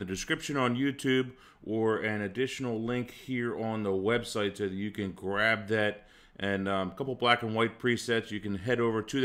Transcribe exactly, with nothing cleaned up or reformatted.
the description on YouTube or an additional link here on the website so that you can grab that and um, a couple black and white presets. You can head over to